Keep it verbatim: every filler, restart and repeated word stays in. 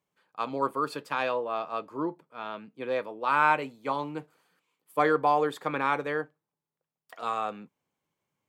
a more versatile uh, uh, group. Um, you know, they have a lot of young fireballers coming out of there. Um,